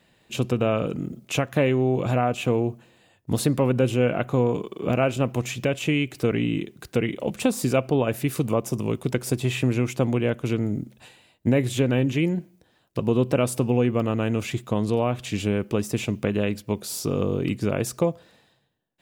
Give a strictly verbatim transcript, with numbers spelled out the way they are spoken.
čo teda čakajú hráčov. Musím povedať, že ako hráč na počítači, ktorý, ktorý občas si zapol aj FIFA dvadsaťdva, tak sa teším, že už tam bude akože next gen engine, lebo doteraz to bolo iba na najnovších konzolách, čiže PlayStation päť a Xbox X A S-ko.